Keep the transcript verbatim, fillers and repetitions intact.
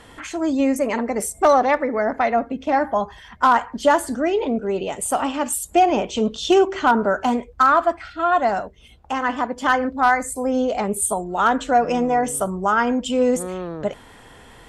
actually using, and I'm going to spill it everywhere if I don't be careful, uh, just green ingredients. So I have spinach and cucumber and avocado, and I have Italian parsley and cilantro in there, some lime juice, mm. but